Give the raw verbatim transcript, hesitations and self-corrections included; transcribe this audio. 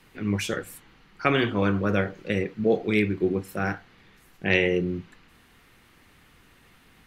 and we're sort of humming and hawing whether uh, what way we go with that. Um,